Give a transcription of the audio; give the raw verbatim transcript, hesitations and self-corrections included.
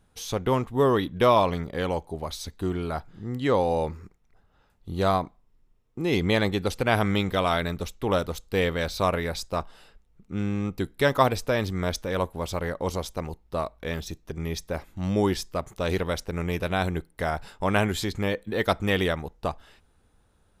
Don't Worry Darling-elokuvassa kyllä. Joo. Ja niin, mielenkiintoista nähdä minkälainen tosta tulee tosta T V-sarjasta. Mm, tykkään kahdesta ensimmäisestä elokuvasarjan osasta, mutta en sitten niistä muista, tai hirveästi en ole niitä nähnytkään. Olen nähnyt siis ne ekat neljä, mutta